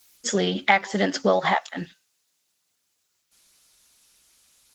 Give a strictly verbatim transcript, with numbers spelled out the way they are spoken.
accidents will happen.